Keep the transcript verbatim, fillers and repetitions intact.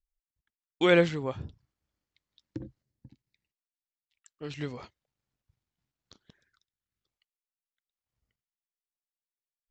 Ouais, là, je le vois. Ouais, je le vois.